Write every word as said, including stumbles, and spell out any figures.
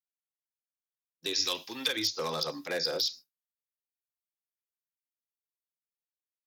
Des del punt de vista de les empreses,